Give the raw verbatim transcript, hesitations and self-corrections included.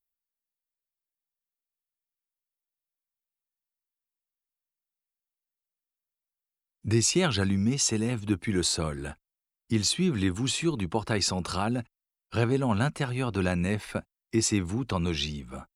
Des cierges allumés s'élèvent depuis le sol. Ils suivent les voussures du portail central, révélant l'intérieur de la nef et ses voûtes en ogive.